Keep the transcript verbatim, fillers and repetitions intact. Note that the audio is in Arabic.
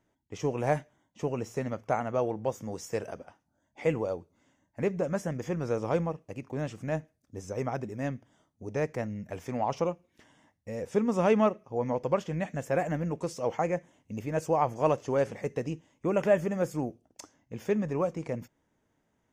لشغلها، شغل السينما بتاعنا بقى والبصم والسرقه بقى. حلو قوي. هنبدا مثلا بفيلم زي زهايمر، اكيد كلنا شفناه، للزعيم عادل امام، وده كان ألفين وعشرة. آه فيلم زهايمر هو ما يعتبرش ان احنا سرقنا منه قصه او حاجه، ان في ناس واقعه في غلط شويه في الحته دي، يقول لك لا الفيلم مسروق. الفيلم دلوقتي كان